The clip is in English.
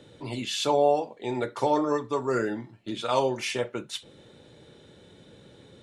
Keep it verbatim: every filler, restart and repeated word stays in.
He saw in the corner of the room his old shepherd's